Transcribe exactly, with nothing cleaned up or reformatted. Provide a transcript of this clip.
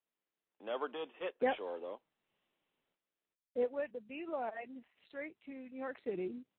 Never did hit the yep. shore, though. It went the beeline straight to New York City,